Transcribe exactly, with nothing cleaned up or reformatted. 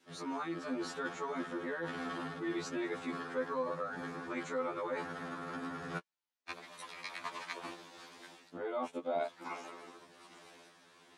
some lines and start trolling from here. Maybe snag a few pickerel or lake trout on the way. Right off the bat.